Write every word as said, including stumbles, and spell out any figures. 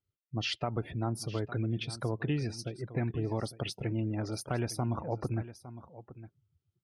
Масштабы финансово-экономического кризиса и темпы его распространения застали самых опытных